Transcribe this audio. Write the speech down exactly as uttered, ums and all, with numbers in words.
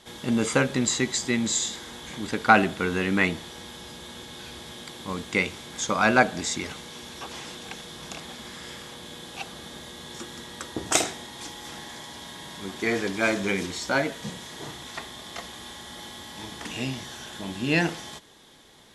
and the thirteen sixteenths with a caliper, the remain. Okay, so I like this here. Okay, the guide rail is tight. Okay, from here